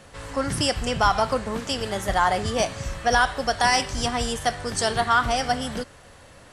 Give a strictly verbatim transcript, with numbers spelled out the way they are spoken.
कुल्फी अपने बाबा को ढूंढती हुई नजर आ रही है। वेल आपको बताया कि यहाँ ये सब कुछ चल रहा है। वहीं